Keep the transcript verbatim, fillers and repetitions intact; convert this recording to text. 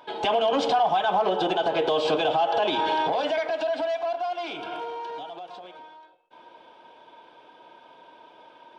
তেমন অনুষ্ঠানও হয় না ভালো যদি না থাকে দর্শকের হাততালি। ওই জায়গাটা জোরে সরে করতালি। ধন্যবাদ সবাইকে।